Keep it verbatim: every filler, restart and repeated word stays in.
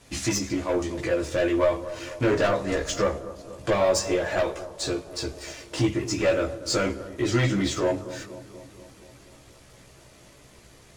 physically hold you together fairly well. No doubt the extra bars here help to, to keep it together. So it's reasonably strong.